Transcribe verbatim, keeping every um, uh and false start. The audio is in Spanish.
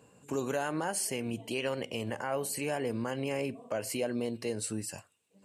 Programas se emitieron en Austria, Alemania y parcialmente en Suiza.